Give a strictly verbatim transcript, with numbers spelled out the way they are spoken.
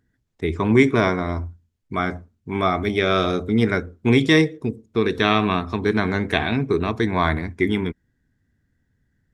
Thì không biết là, là mà mà bây giờ tự nhiên là con nít ấy, tôi là cha mà không thể nào ngăn cản tụi nó bên ngoài nữa, kiểu như mình